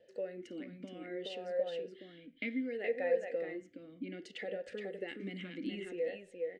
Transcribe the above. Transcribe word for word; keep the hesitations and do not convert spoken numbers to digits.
going to like going bars, to, like, bars she, was going, she was going everywhere that, everywhere guys, that go, guys go, you know, to try you know, to prove try to that prove men have it easier. Have it easier.